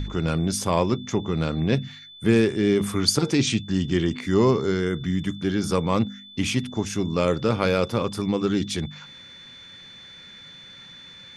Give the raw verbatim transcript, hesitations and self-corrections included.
çok önemli, sağlık çok önemli ve e, fırsat eşitliği gerekiyor e, büyüdükleri zaman eşit koşullarda hayata atılmaları için.